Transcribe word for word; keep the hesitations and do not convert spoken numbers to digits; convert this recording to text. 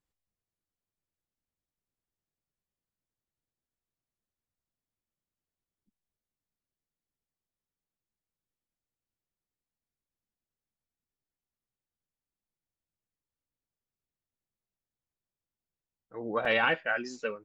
وهيعافي عليه الزمن.